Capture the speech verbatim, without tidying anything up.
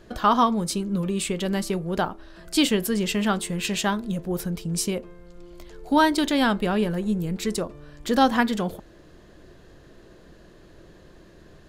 讨好母亲，努力学着那些舞蹈，即使自己身上全是伤，也不曾停歇。胡安就这样表演了一年之久，直到他这种